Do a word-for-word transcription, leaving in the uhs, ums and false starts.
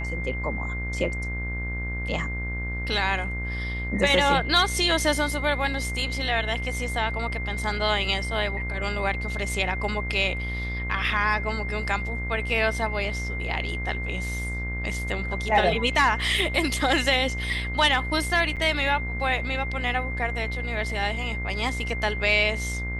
sentir cómoda, ¿cierto? Ya. Yeah. Claro. Entonces, pero sí. no, sí, o sea, son súper buenos tips y la verdad es que sí estaba como que pensando en eso de buscar un lugar que ofreciera como que, ajá, como que un campus porque, o sea, voy a estudiar y tal vez esté un poquito claro. limitada. Entonces, bueno, justo ahorita me iba, me iba a poner a buscar de hecho universidades en España, así que tal vez